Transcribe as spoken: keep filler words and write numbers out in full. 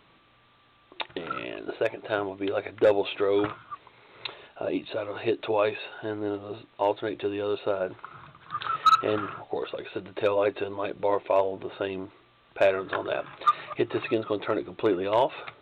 And the second time will be like a double strobe. Uh, each side will hit twice, and then it'll alternate to the other side. And of course, like I said, the tail lights and light bar follow the same patterns on that. Hit this again, it's going to turn it completely off.